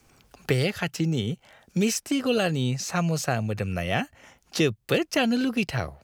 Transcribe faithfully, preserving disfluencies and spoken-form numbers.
बे खाथिनि मिस्थि गलानि साम'सा मोदोमनाया जोबोद जानो लुगैथाव।